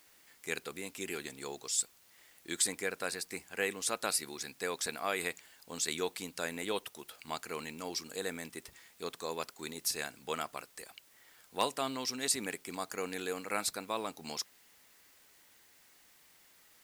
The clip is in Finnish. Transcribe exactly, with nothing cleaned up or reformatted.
kertovien kirjojen joukossa. Yksinkertaisesti reilun satasivuisen teoksen aihe on se jokin tai ne jotkut Macronin nousun elementit, jotka ovat kuin itseään Bonapartea. Valtaan nousun esimerkki Macronille on Ranskan vallankumous